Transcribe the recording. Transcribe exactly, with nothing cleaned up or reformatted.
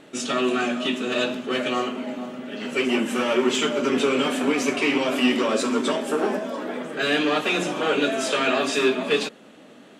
Starting now, keep the head, working on it. I think you've uh, restricted them to enough. Where's the key lie for you guys on the top four? Um, well, I think it's important at the start, obviously the pitch